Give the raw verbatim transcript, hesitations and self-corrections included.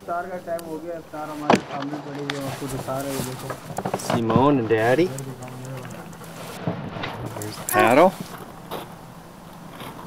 इफ्तार का टाइम हो गया, इफ्तार हमारे सामने पड़ी हुई है, आपको दिखा रहे हैं, देखो। Simone and Daddy. There's the paddle.